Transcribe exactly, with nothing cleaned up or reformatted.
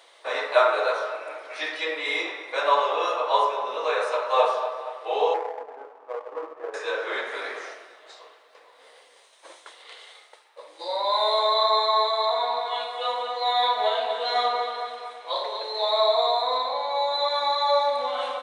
emreder. Çirkinliği, fenalığı ve azgınlığı da yasaklar. O size öğüt verir.